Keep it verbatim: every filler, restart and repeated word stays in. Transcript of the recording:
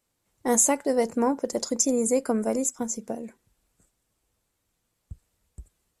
Un sac de vêtements peut être utilisé comme valise principale.